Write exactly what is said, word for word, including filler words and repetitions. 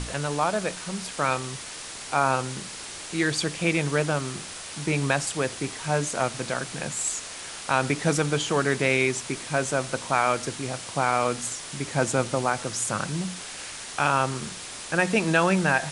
And a lot of it comes from um, your circadian rhythm being messed with because of the darkness, um, because of the shorter days, because of the clouds, if you have clouds, because of the lack of sun. Um, and I think knowing that